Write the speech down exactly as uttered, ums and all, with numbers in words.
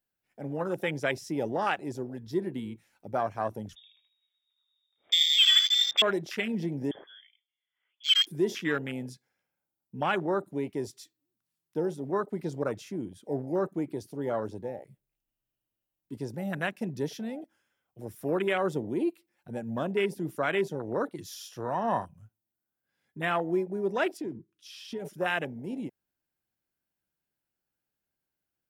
And one of the things I see a lot is a rigidity about how things started changing this. This year means my work week is, t- there's the work week is what I choose, or work week is three hours a day. Because man, that conditioning over forty hours a week, and then Mondays through Fridays are work is strong. Now, we, we would like to shift that immediately.